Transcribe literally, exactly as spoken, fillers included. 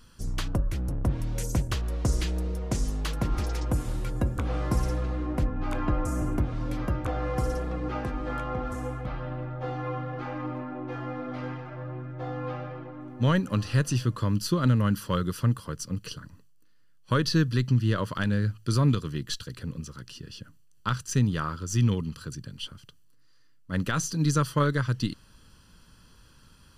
Moin und herzlich willkommen zu einer neuen Folge von Kreuz und Klang. Heute blicken wir auf eine besondere Wegstrecke in unserer Kirche. achtzehn Jahre Synodenpräsidentschaft. Mein Gast in dieser Folge hat die